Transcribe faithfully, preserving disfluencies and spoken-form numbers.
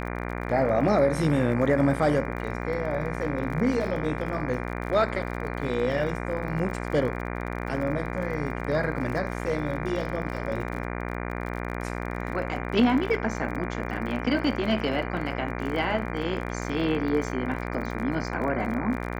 Claro, vamos a ver si mi memoria no me falla, porque es que a veces se me olvidan los benditos nombres. Puede que, porque he visto muchos, pero al momento de que te voy a recomendar, se me olvida el nombre de la película. Bueno, eh, a mí me pasa mucho también. Creo que tiene que ver con la cantidad de series y demás que consumimos ahora, ¿no?